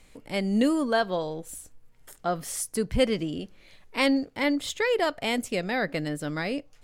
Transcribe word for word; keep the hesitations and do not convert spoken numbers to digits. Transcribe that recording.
and new levels of stupidity and and straight up anti-Americanism, right?